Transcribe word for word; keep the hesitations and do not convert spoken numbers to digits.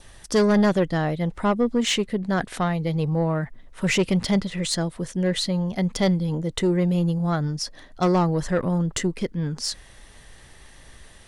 Still another died, and probably she could not find any more, for she contented herself with nursing and tending the two remaining ones, along with her own two kittens.